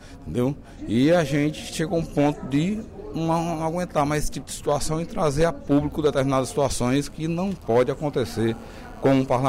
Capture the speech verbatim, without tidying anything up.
entendeu? E a gente chegou a um ponto de não aguentar mais esse tipo de situação e trazer a público determinadas situações que não pode acontecer com um parlamentar.